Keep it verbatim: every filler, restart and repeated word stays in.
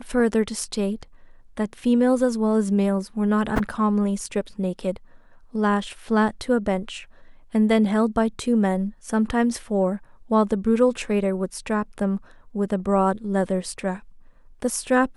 further to state that females as well as males were not uncommonly stripped naked, lashed flat to a bench, and then held by two men, sometimes four, while the brutal trader would strap them with a broad leather strap. The strap